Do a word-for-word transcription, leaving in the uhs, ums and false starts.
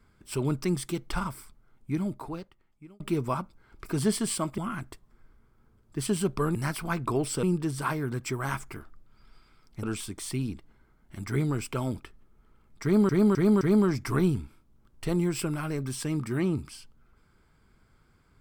So when things get tough, you don't quit. You don't give up, because this is something you want. This is a burn. And that's why goal setting desire that you're after. And others succeed. And dreamers don't. Dreamers, dreamers, dreamers, dreamers dream. Ten years from now, they have the same dreams.